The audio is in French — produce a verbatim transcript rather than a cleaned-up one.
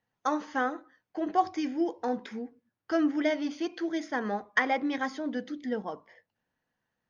Enfin, comportez-vous en tout comme vous l'avez fait tout récemment à l'admiration de toute l'Europe.